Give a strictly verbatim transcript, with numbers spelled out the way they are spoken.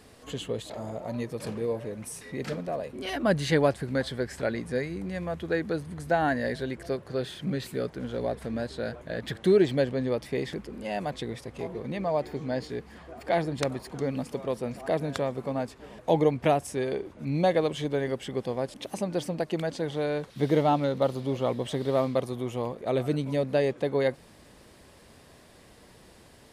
przyszłość, a, a nie to, co było, więc jedziemy dalej. Nie ma dzisiaj łatwych meczów w Ekstralidze i nie ma tutaj bez dwóch zdania. Jeżeli kto, ktoś myśli o tym, że łatwe mecze, czy któryś mecz będzie łatwiejszy, to nie ma czegoś takiego. Nie ma łatwych meczy. W każdym trzeba być skupiony na sto procent, w każdym trzeba wykonać ogrom pracy, mega dobrze się do niego przygotować. Czasem też są takie mecze, że wygrywamy bardzo dużo albo przegrywamy bardzo dużo, ale wynik nie oddaje tego, jak